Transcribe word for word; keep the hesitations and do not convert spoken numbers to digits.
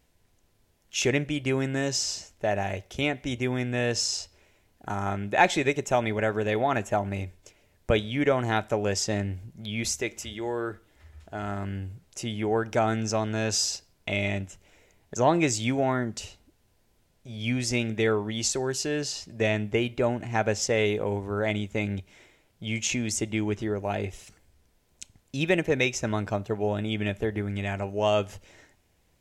shouldn't be doing this, that I can't be doing this. Um, actually, they could tell me whatever they want to tell me, but you don't have to listen. You stick to your um, to your guns on this, and as long as you aren't using their resources, then they don't have a say over anything you choose to do with your life. Even if it makes them uncomfortable, and even if they're doing it out of love,